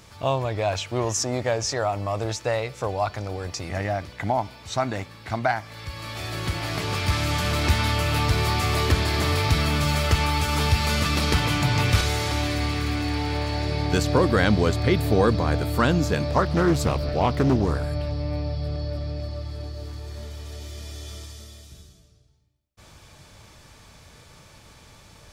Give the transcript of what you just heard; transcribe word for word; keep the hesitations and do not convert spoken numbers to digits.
Oh my gosh, we will see you guys here on Mother's Day for Walking the Word T V. Yeah, yeah, come on, Sunday, come back. This program was paid for by the friends and partners of Walking the Word.